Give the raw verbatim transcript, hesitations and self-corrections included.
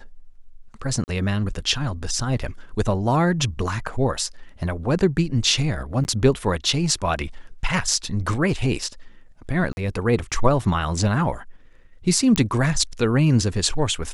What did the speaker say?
Presently a man with a child beside him, with a large black horse and a weather-beaten chair once built for a chaise body, passed in great haste, apparently at the rate of twelve miles an hour. He seemed to grasp the reins of his horse with